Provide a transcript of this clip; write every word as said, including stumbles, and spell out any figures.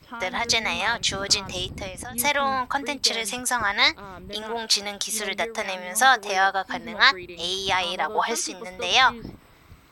들 하잖아요. 주어진 데이터에서 새로운 컨텐츠를 생성하는 인공지능 기술을 나타내면서 대화가 가능한 에이아이라고 할 수 있는데요.